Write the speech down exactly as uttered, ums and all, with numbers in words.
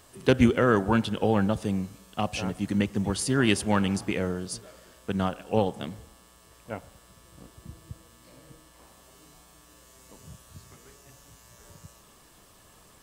W error weren't an all or nothing option, yeah. if you could make the more serious warnings be errors, but not all of them. Yeah.